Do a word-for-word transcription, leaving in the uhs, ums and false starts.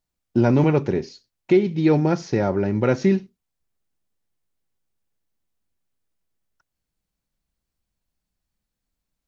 La número tres. ¿Qué idioma se habla en Brasil?